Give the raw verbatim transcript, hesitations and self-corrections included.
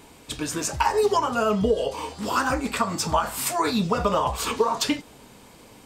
business and you want to learn more, why don't you come to my free webinar where I'll teach